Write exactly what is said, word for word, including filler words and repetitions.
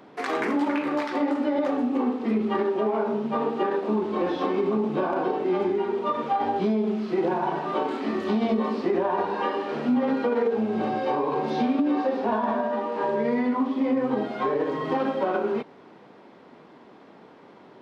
Cuando te escuches inundarte, ¿quién será? ¿Quién será? Me pregunto sin cesar, ilusión de estar